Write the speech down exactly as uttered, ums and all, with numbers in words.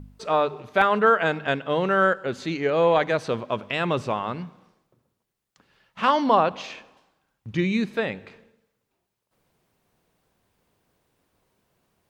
Uh, founder and, and owner, a C E O, I guess, of, of Amazon. How much do you think